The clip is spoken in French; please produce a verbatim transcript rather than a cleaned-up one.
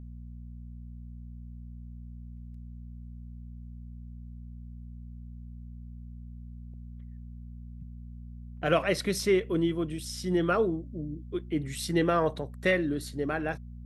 Alors, est-ce que c'est au niveau du cinéma ou, ou et du cinéma en tant que tel, le cinéma, là,